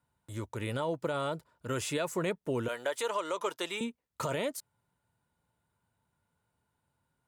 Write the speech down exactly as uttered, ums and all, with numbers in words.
युक्रेना उपरांत रशिया फुडें पोलंडाचेर हल्लो करतली, खरेंच?